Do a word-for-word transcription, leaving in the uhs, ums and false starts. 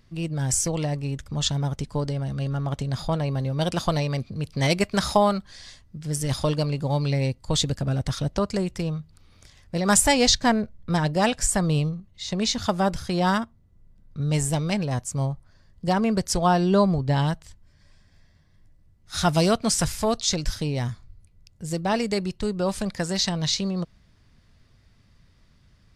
להגיד מה אסור להגיד, כמו שאמרתי קודם, האם אמרתי נכון, האם אני אומרת נכון, האם אני מתנהגת נכון, וזה יכול גם לגרום לקושי בקבלת החלטות לעתים. ולמעשה יש כאן מעגל קסמים, שמי שחווה דחייה מזמן לעצמו, גם אם בצורה לא מודעת, חוויות נוספות של דחייה. זה בא לידי ביטוי באופן כזה שאנשים עם